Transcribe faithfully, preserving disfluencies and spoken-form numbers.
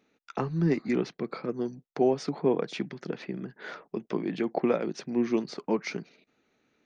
A my i rozpłakaną połasuchować się potrafimy — odpowiedział kulawiec, mrużąc oczy.